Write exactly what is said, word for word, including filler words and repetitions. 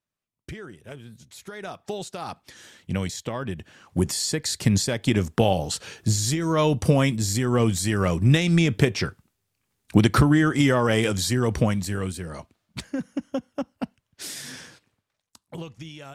Period. Straight up. Full stop. You know, he started with six consecutive balls. zero point zero zero. Name me a pitcher with a career E R A of zero point zero zero. Look, the uh,